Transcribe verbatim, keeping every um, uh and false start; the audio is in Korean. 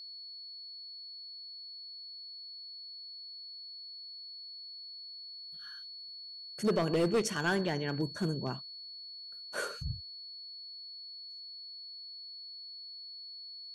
근데 막 랩을 잘하는 게 아니라 못하는 거야.